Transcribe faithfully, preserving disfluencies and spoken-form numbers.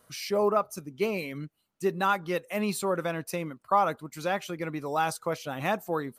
showed up to the game did not get any sort of entertainment product, which was actually going to be the last question I had for you